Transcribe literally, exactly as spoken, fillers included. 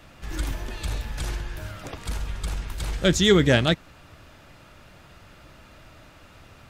Oh, to you again. I